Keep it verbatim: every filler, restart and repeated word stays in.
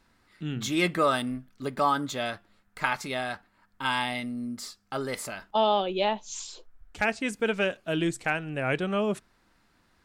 mm. Gia Gunn, Laganja, Katya, and Alyssa. Oh, yes. Katya's a bit of a, a loose cannon there. I don't know if